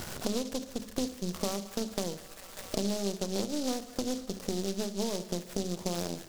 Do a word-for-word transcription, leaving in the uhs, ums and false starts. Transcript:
Terrific suspicion crossed her face, and there was a little less solicitude in her voice as she inquired,